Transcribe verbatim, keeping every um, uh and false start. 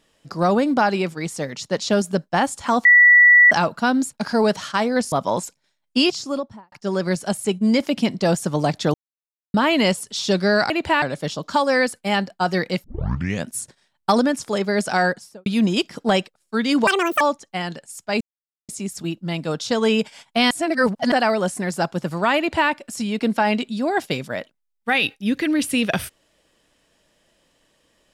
growing body of research that shows the best health outcomes occur with higher levels. Each little pack delivers a significant dose of electrolytes, minus sugar, artificial colors, and other ingredients. Element's flavors are so unique, like fruity watermelon salt and spicy sweet mango chili. And Senator, set our listeners up with a variety pack so you can find your favorite. Right. You can receive a